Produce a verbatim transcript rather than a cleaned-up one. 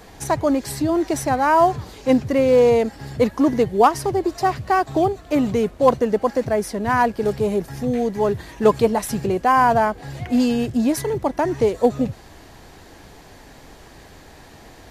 Esa conexión que se ha dado entre el club de Guasos de Pichasca con el deporte, el deporte tradicional, que es lo que es el fútbol, lo que es la cicletada, y, y eso es lo importante, ocupar